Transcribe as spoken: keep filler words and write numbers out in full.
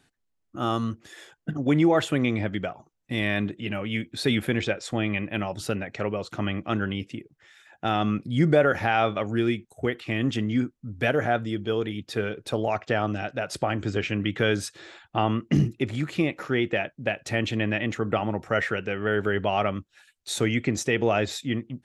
Um, when you are swinging a heavy bell and, you know, you say you finish that swing and, and all of a sudden that kettlebell is coming underneath you, um, you better have a really quick hinge, and you better have the ability to, to lock down that, that spine position, because, um, if you can't create that, that tension and that intra-abdominal pressure at the very, very bottom, so you can stabilize, you,